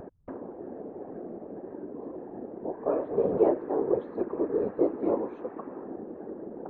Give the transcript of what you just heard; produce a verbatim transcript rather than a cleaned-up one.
Упражнения для мышц грудных для девушек.